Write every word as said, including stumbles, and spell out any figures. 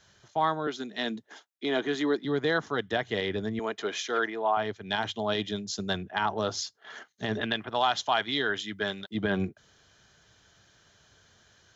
farmers and, and you know, because you were you were there for a decade, and then you went to Assurity Life and National Agents, and then Atlas, and and then for the last five years you've been you've been